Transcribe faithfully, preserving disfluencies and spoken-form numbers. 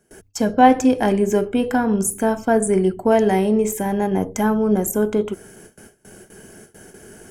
Chapati alizopika Mustafa zilikuwa laini sana na tamu na sote tu